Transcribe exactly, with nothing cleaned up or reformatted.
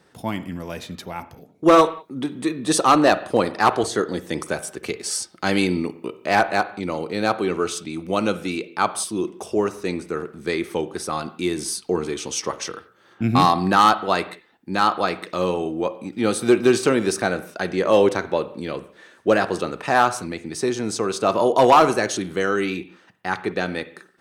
point in relation to Apple. Well, d- d- just on that point, Apple certainly thinks that's the case. I mean, at, at you know, in Apple University, one of the absolute core things they focus on is organizational structure. Mm-hmm. Um, not like, not like, oh, what, you know. So there, there's certainly this kind of idea. Oh, we talk about you know what Apple's done in the past and making decisions, sort of stuff. A, a lot of it's actually very academic,